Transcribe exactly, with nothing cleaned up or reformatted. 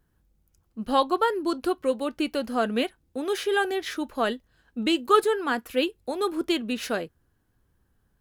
ভগবান বুদ্ধ প্রবর্তিত ধর্মের অনুশীলনের সুফল বিজ্ঞজন মাত্রেই অনুভূতির বিষয়।